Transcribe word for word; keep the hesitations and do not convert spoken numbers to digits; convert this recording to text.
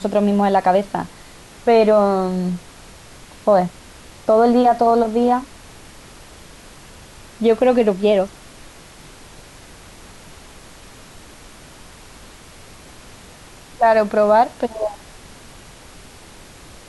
nosotros mismos en la cabeza. Pero, joder, todo el día, todos los días, yo creo que lo quiero. Claro, probar, pero